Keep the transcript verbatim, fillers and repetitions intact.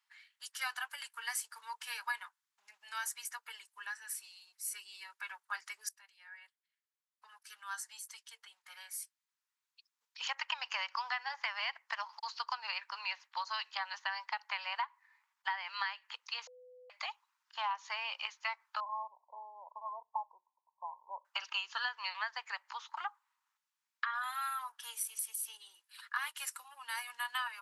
¿Y qué otra película así como que, bueno, no has visto películas así seguido, pero cuál te gustaría ver? Como que no has visto y que te interese. Fíjate que me quedé con ganas de ver, pero justo cuando iba a ir con mi esposo ya no estaba en cartelera, la de Mike diecisiete, que hace este actor eh, Robert Pattinson, el que hizo las mismas de Crepúsculo. Ah, ok, sí, sí, sí. Ay, que es como una de una nave,